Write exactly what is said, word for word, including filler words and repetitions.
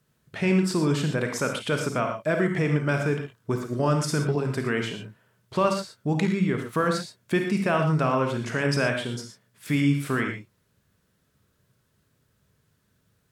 Payment solution that accepts just about every payment method with one simple integration. Plus, we'll give you your first fifty thousand dollars in transactions fee-free.